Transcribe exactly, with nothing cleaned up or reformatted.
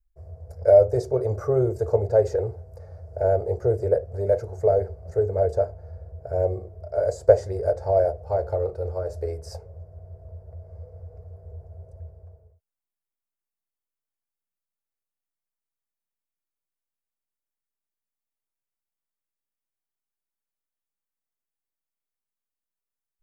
Uh, this will improve the commutation, um, improve the, ele the electrical flow through the motor, um, especially at higher, higher current and higher speeds.